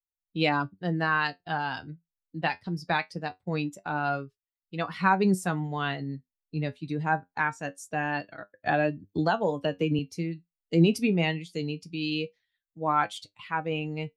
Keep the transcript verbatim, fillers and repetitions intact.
Yeah, and that um that comes back to that point of, you know, having someone, you know, if you do have assets that are at a level that they need to they need to be managed, they need to be watched, having